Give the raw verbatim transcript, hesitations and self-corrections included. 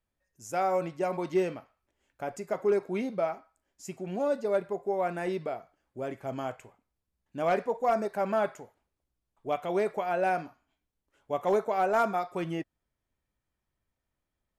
zao ni jambo jema. Katika kule kuiba, siku moja walipokuwa wanaiba walikamatwa, na walipokuwa wamekamatwa wakawekwa alama wakawekwa alama kwenye